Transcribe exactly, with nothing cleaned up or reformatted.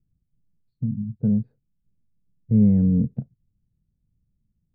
Son tres. Em,